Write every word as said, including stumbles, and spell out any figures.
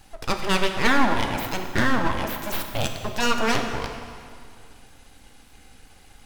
of having our lives and our lives to speak a dog language.